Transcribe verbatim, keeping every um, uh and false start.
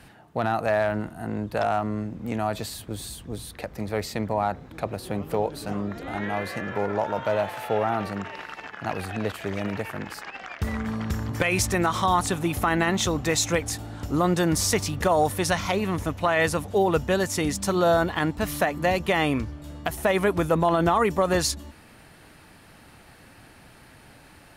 Went out there and, and um, you know, I just was, was kept things very simple. I had a couple of swing thoughts and, and I was hitting the ball a lot, lot better for four rounds, and, and that was literally the only difference. Based in the heart of the financial district, London City Golf is a haven for players of all abilities to learn and perfect their game. A favourite with the Molinari brothers,